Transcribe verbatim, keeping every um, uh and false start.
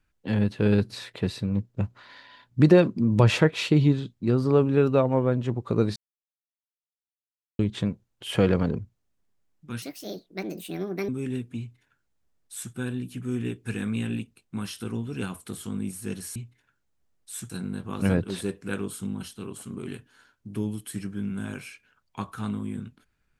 Evet, evet, kesinlikle. Bir de Başakşehir yazılabilirdi ama bence bu kadar istediği için söylemedim. Başakşehir ben de düşünüyorum ama ben böyle bir Süper Lig'i böyle Premier Lig maçları olur ya hafta sonu izleriz. Süper'de bazen Evet. özetler olsun maçlar olsun böyle dolu tribünler, akan oyun.